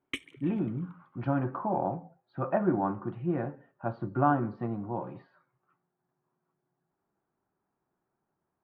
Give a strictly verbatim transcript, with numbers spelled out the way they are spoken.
Lee joined a choir so everyone could hear her sublime singing voice.